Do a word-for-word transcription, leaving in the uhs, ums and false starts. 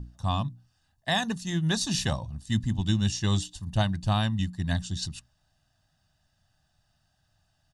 com. And if you miss a show, and a few people do miss shows from time to time, you can actually subscribe.